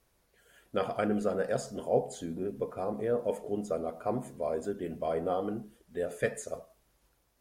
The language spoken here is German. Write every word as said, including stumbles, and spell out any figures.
Nach einem seiner ersten Raubzüge bekam er aufgrund seiner Kampfweise den Beinamen „der Fetzer“.